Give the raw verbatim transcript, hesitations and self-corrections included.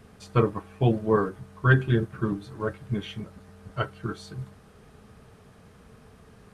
instead of a full word greatly improves recognition accuracy.